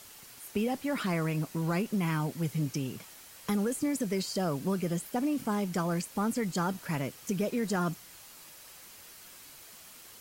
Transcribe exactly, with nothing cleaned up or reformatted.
Speed up your hiring right now with Indeed. And listeners of this show will get a seventy-five dollars sponsored job credit to get your job